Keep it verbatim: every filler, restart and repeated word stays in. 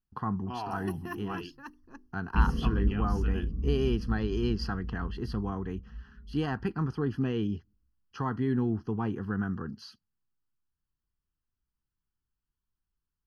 crumbled stone oh, is mate. an absolute worldie. It? it is, mate. It is something else. It's a worldie. So yeah, pick number three for me, Tribunal, The Weight of Remembrance.